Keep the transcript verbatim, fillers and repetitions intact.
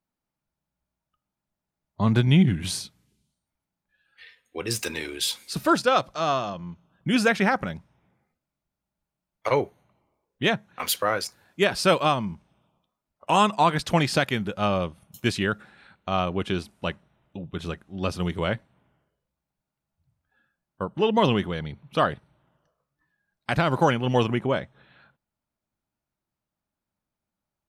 On to news. What is the news? So first up, um, news is actually happening. Oh. Yeah. I'm surprised. Yeah, so um, on August twenty-second of this year, uh, which is like which is like less than a week away. Or a little more than a week away, I mean. Sorry. At time of recording, a little more than a week away.